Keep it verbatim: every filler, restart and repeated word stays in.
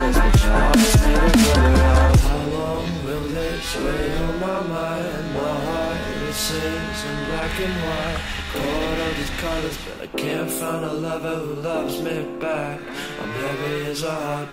How long will this weigh on my mind? My heart, it sings in black and white. Caught all these colors, but I can't find a lover who loves me back. I'm heavy as a heart.